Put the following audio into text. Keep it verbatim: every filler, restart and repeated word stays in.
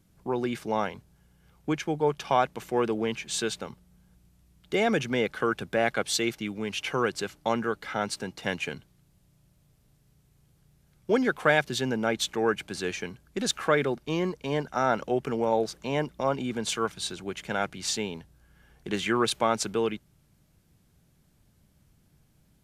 relief line, which will go taut before the winch system. Damage may occur to backup safety winch turrets if under constant tension. When your craft is in the night storage position, it is cradled in and on open wells and uneven surfaces which cannot be seen. It is your responsibility